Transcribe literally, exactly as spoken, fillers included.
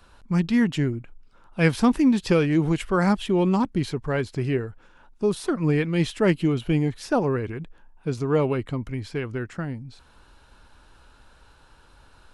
My dear Jude, I have something to tell you which perhaps you will not be surprised to hear, though certainly it may strike you as being accelerated, as the railway companies say of their trains.